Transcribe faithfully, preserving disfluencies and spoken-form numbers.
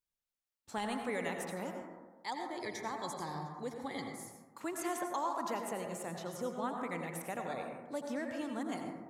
Planning for your next trip? Elevate your travel style with Quince. Quince has all the jet-setting essentials you'll want for your next getaway, like European linen,